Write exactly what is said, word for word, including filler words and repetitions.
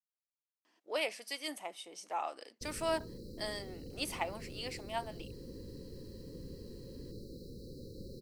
我也是最近才学习到的，就说，嗯，你采用是一个什么样的理